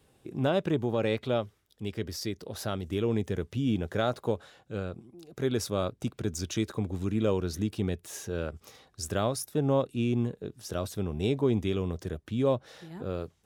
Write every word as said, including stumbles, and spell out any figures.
Najprej bova rekla nekaj besed o sami delovni terapiji, na kratko. Prejle sva tik pred začetkom govorila o razliki med zdravstveno in zdravstveno nego in delovno terapijo. Ja.